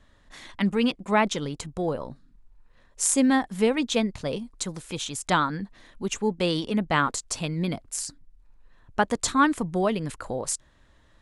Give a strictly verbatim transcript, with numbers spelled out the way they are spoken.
and bring it gradually to boil. Simmer very gently till the fish is done, which will be in about ten minutes. But the time for boiling, of course,